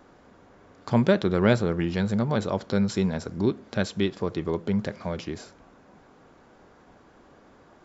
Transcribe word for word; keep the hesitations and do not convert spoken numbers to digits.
compared to the rest of the region Singapore is often seen as A good test bed for developing technologies